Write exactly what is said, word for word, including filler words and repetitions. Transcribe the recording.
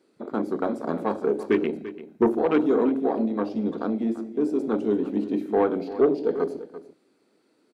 Da kannst du ganz einfach selbst beginnen. Bevor du hier irgendwo an die Maschine dran gehst, ist es natürlich wichtig, vorher den Stromstecker zu